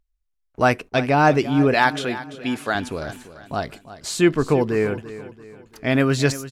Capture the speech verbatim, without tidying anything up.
Like a guy that you would actually be friends with. Like, super cool dude. And it was just